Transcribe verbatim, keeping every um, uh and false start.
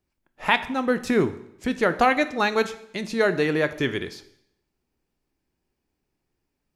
Hack number two. Fit your target language into your daily activities.